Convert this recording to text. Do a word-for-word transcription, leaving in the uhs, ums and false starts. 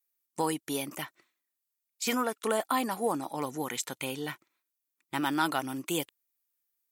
Voi pientä. Sinulle tulee aina huono olo vuoristoteillä. Nämä Naganon tiet